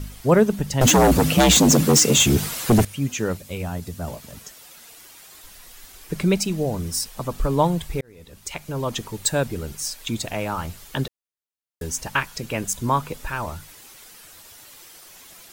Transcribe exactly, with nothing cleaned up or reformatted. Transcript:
What are the potential implications of this issue for the future of A I development? The committee warns of a prolonged period of technological turbulence due to A I and urges to act against market power.